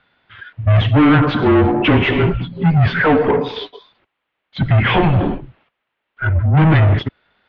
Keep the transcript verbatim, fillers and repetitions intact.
His words of judgment, please help us to be humble and willing to